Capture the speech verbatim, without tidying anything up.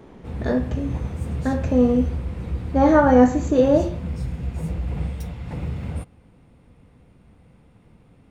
Okay. Okay. Then how about your C C A?